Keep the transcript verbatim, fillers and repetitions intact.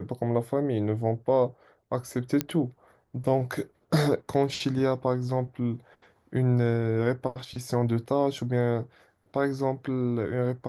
pas comme la famille, ils ne vont pas accepter tout. Donc, quand il y a, par exemple, une euh, répartition de tâches ou bien, par exemple, une